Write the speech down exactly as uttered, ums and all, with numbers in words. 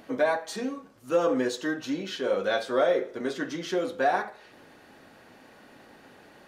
Back to the Mister G Show. That's right, the Mister G Show's back.